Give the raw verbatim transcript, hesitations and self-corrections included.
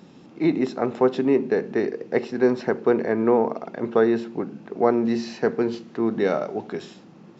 IT is unfortunate that the accidents happened and no employers would want this happens to their workers